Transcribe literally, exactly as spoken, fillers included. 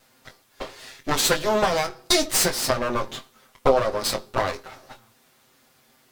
jossa Jumala on itse sanonut olevansa paikalla.